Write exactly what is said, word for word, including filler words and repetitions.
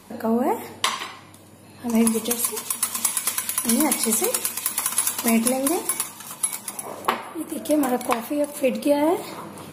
रखा हुआ है, हम एक बीटर से इन्हें अच्छे से फेंट लेंगे। ये देखिए हमारा कॉफ़ी अब फिट गया है।